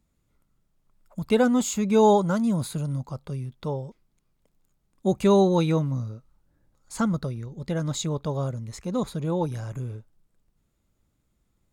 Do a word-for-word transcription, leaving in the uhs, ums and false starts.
お寺の修行、何をするのかというと、お経を読む、参務というお寺の仕事があるんですけど、それをやる。